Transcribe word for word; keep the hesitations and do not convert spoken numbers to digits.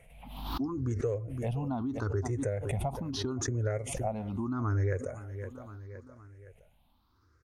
Un bitó és una bita petita que fa funcions similars a les d'una manegueta.